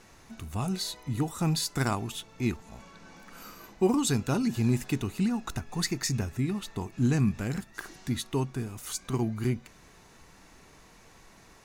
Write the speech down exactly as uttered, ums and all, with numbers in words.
του Βάλς Γιόχαν Στράους ήχο. Ο Ρόζενταλ γεννήθηκε το χίλια οκτακόσια εξήντα δύο στο Λέμπερκ της τότε Αυστρο-Ουγγρικής